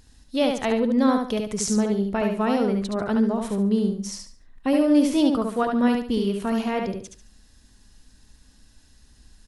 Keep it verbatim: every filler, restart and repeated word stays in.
Yet I would not get this money by violent or unlawful means. I only think of what might be if I had it.